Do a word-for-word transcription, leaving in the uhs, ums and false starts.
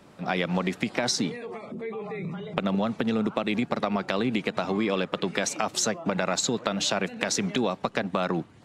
ayam modifikasi. Penemuan penyelundupan ini pertama kali diketahui oleh petugas Afsek Bandara Sultan Syarif Qasim kedua Pekanbaru.